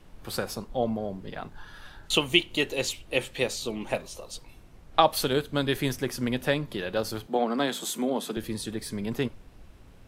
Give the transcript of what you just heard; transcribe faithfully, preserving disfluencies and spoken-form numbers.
processen om och om igen. Så vilket F P S som helst alltså? Absolut, men det finns liksom inget tänk i det. Alltså, banorna är så små så det finns ju liksom ingenting.